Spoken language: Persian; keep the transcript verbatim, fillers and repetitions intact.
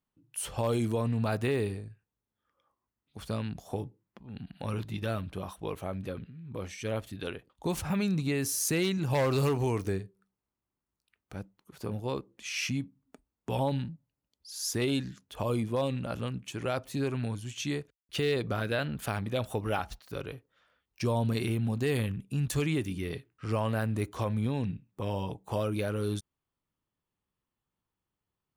تایوان اومده؟ گفتم خب ما رو دیدم تو اخبار، فهمیدم، باش چه ربطی داره؟ گفت همین دیگه، سیل هاردار برده. بعد گفتم آقا شیب، بام، سیل، تایوان الان چه ربطی داره، موضوع چیه؟ که بعدن فهمیدم خب ربط داره. جامعه مدرن اینطوریه دیگه، راننده کامیون با کارگرای